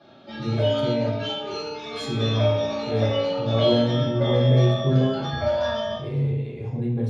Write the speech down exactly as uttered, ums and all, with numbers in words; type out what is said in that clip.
diría que si sí, una, una buen, un buen vehículo eh, es una inversión